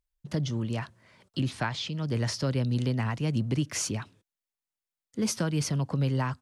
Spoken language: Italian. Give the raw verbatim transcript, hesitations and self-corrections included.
Giulia, il fascino della storia millenaria di Brixia. Le storie sono come l'acqua